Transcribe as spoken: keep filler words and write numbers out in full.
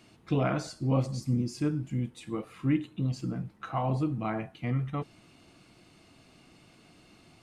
Class was dismissed due to a freak incident caused by a chemical